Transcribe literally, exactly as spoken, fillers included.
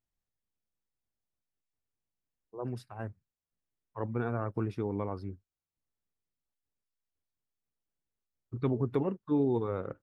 الله المستعان. ربنا قادر على كل شيء والله العظيم. كنت كنت برضه